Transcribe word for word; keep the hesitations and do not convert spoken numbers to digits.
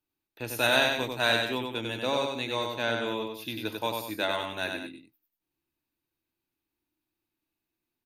پسرک با تعجب به مداد نگاه کرد و چیز خاصی در آن ندید.